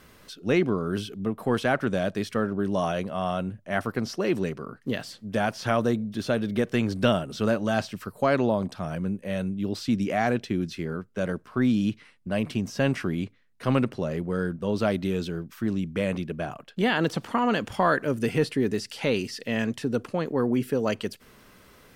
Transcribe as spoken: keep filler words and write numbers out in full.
laborers. But of course, after that, they started relying on African slave labor. Yes. That's how they decided to get things done. So that lasted for quite a long time. And, and you'll see the attitudes here that are pre-nineteenth century come into play where those ideas are freely bandied about. Yeah, and it's a prominent part of the history of this case, and to the point where we feel like it's